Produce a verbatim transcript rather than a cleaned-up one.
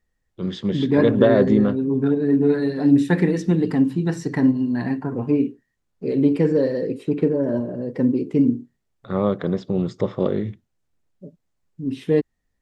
مش مش حاجات بجد. بقى قديمة. آه، ب- ب- انا مش فاكر اسم اللي كان فيه، بس كان كان رهيب. ليه كذا في كده، كان بيقتلني. اه كان اسمه مصطفى ايه. مش فاكر.